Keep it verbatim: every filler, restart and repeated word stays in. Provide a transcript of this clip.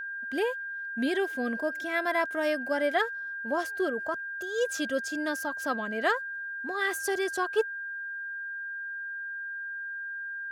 ले मेरो फोनको क्यामेरा प्रयोग गरेर वस्तुहरू कति छिटो चिन्न सक्छ भनेर म आश्चर्यचकित